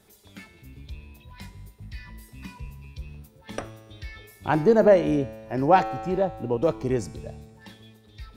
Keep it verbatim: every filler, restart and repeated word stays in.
عندنا بقى ايه انواع كتيره لموضوع الكريسبي ده.